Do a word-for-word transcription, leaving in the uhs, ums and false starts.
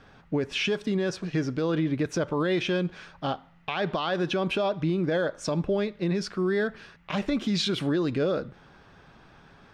with shiftiness, with his ability to get separation. Uh, I buy the jump shot being there at some point in his career. I think he's just really good.